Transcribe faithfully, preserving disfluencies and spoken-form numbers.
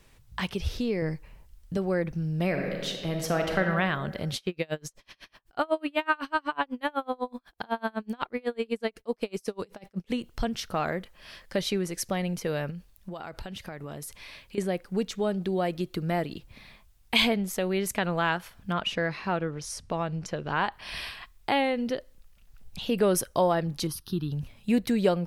I could hear the word marriage. And so I turn around and she goes, oh yeah, haha, no, um, not really. He's like, okay, so if I complete punch card, because she was explaining to him what our punch card was, he's like, which one do I get to marry? And so we just kind of laugh, not sure how to respond to that. And he goes, oh, I'm just kidding. You're too young